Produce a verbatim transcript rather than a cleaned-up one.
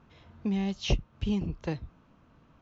мяч пинта